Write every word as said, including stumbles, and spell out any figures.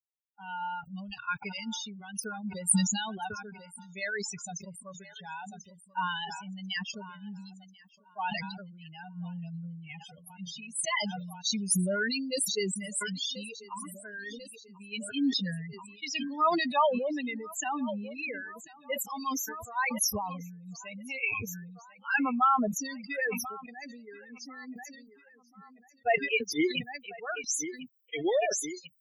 Uh, Mona Akadin, she runs her own business now, loves her business, very successful corporate job uh, in the natural product arena, Mona Moon Natural. And she said she was learning this business and she offered to be an intern. She's a grown adult woman and it sounds weird. It's almost pride swallowing when you say, hey, I'm a mom of two kids, but can I be your intern? But it, it, it works. It works.